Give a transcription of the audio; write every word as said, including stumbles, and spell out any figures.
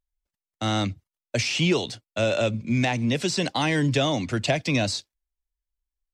um, a shield, a, a magnificent iron dome protecting us